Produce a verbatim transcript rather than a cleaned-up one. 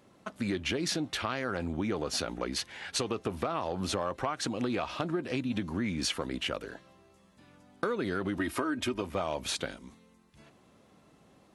the adjacent tire and wheel assemblies so that the valves are approximately one hundred eighty degrees from each other. Earlier, we referred to the valve stem.